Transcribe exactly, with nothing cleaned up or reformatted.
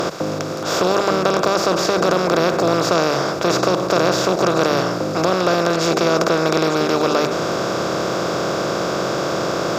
सौरमंडल का सबसे गर्म ग्रह कौन सा है? तो इसका उत्तर है शुक्र ग्रह। वन लाइनर जी की याद करने के लिए वीडियो को लाइक